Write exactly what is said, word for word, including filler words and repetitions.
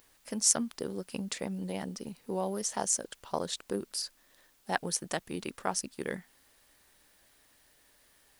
consumptive-looking trim dandy who always has such polished boots. That was the deputy prosecutor.